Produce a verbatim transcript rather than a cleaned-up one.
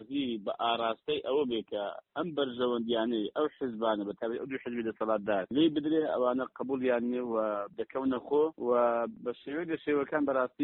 بأراستي أو بك أمبر جوان يعني أو حزبان بالتالي أدو حزب الصلاة دار لي بدري أو أنا قبول يعني وبكون أخوه وبالشيء اللي كان براستي